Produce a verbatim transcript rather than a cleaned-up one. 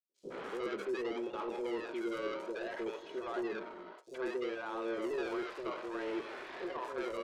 with the things I'm going through, the, the echoes trying to take it out of the work suffering, and also